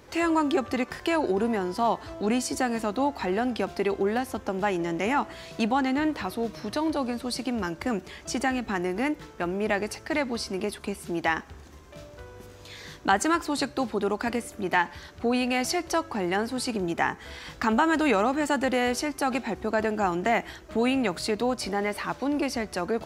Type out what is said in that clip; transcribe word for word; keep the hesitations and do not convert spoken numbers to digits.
태양광 기업들이 크게 오르면서 우리 시장에서도 관련 기업들이 올랐었던 바 있는데요. 이번에는 다소 부정적인 소식인 만큼 시장의 반응은 면밀하게 체크를 해보시는 게 좋겠습니다. 마지막 소식도 보도록 하겠습니다. 보잉의 실적 관련 소식입니다. 간밤에도 여러 회사들의 실적이 발표가 된 가운데 보잉 역시도 지난해 사 분기 실적을